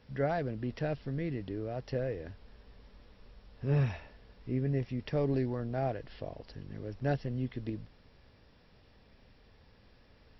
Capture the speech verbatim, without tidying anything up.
driving would be tough for me to do, I'll tell you. Even if you totally were not at fault and there was nothing you could be